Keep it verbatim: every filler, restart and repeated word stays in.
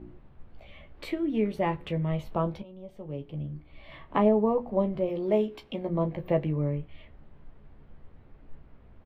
Two years after my spontaneous awakening, I awoke one day late in the month of February